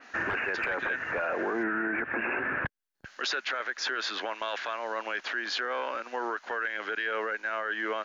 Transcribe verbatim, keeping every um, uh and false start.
Merced traffic, uh, where's your position? Merced traffic, Cirrus is one mile final, runway three zero, and we're recording a video right now. Are you on?